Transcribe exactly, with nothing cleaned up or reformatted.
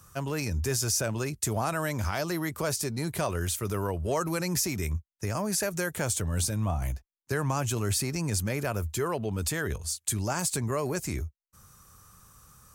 assembly and disassembly to honoring highly requested new colors for their award-winning seating, they always have their customers in mind. Their modular seating is made out of durable materials to last and grow with you.